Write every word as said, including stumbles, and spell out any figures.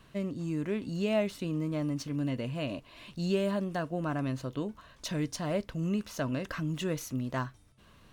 이유를 이해할 수 있느냐는 질문에 대해 이해한다고 말하면서도 절차의 독립성을 강조했습니다.